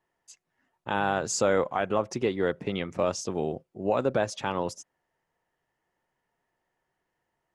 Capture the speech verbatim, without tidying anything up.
Uh, so I'd love to get your opinion, first of all. What are the best channels